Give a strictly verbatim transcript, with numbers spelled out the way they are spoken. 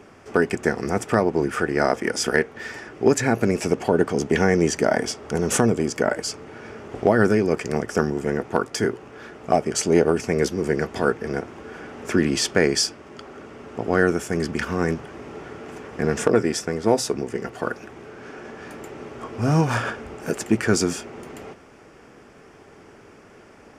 break it down. That's probably pretty obvious, right? What's happening to the particles behind these guys and in front of these guys? Why are they looking like they're moving apart too? Obviously, everything is moving apart in a three D space, but why are the things behind and in front of these things also moving apart? Well, that's because of